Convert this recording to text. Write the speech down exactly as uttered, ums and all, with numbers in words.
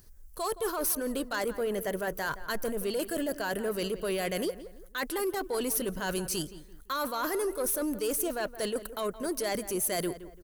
Court house నుండి పారిపోయిన తర్వాత అతను విలేకరుల కారులో వెళ్లిపోయాడని అట్లాంటా పోలీసులు భావించి ఆ వాహనం కోసం దేశవ్యాప్త లుక్ అవుట్ ను జారీ చేశారు.